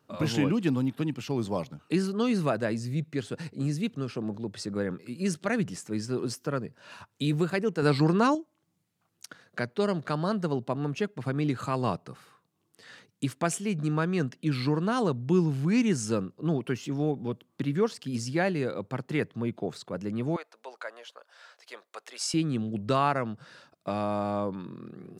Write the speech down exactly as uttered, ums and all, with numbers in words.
Пришли вот. люди, но никто не пришел из важных. Из, ну, из, да, из ви ай пи-персон. Не из ви ай пи, ну что мы глупости говорим, из правительства, из, из страны. И выходил тогда журнал, которым командовал, по-моему, человек по фамилии Халатов. И в последний момент из журнала был вырезан, ну, то есть его вот переверстки изъяли портрет Маяковского. А для него это был, конечно, таким потрясением, ударом.